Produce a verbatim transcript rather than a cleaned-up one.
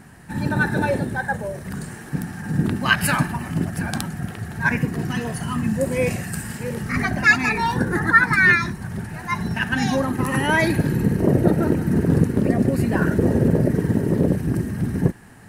Hindi mga tumayo nagtatabo. What's up mga kapatsada? Narito po tayo sa aming bukid. Nagtatanim ng palay. Nagtatanim po ng palay. Kaya po sila.